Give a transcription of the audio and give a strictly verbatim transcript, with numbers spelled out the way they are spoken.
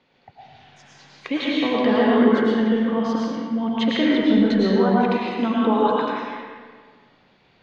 Fish fall downwards when it is possible, while chickens run to the left, if not block.